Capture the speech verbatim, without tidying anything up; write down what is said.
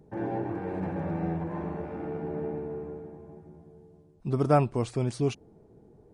Dobar dan, poštovani slušatelji.